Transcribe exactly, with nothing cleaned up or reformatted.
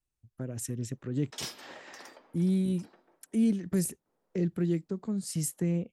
para hacer ese proyecto. Y, y pues el proyecto consiste